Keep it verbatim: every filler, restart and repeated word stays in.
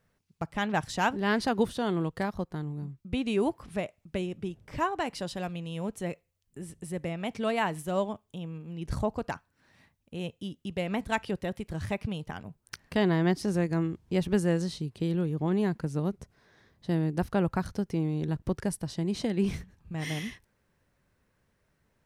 בכאן ועכשיו. לאן שהגוף שלנו לוקח אותנו גם. בדיוק, ובעיקר בהקשר של המיניות, זה, זה באמת לא יעזור אם נדחוק אותה. היא, היא באמת רק יותר תתרחק מאיתנו. כן, האמת שזה גם, יש בזה איזושהי כאילו אירוניה כזאת, שדווקא לוקחת אותי לפודקאסט השני שלי. מהמם.